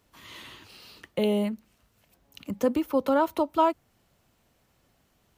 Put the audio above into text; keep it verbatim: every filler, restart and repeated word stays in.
E, tabii fotoğraf toplar